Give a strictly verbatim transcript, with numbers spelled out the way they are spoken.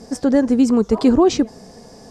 Студенти візьмуть такі гроші,